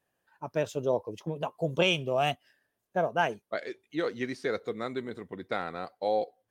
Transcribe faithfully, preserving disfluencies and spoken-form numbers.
ha perso Djokovic. No, comprendo, eh. Però dai. Io ieri sera, tornando in metropolitana, ho